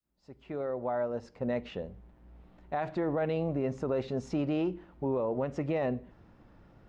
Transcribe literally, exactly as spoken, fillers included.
secure wireless connection. After running the installation C D, we will once again